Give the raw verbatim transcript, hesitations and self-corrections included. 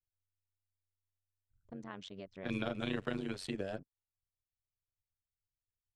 Sometimes she gets through. And none, none of your friends are going to see that.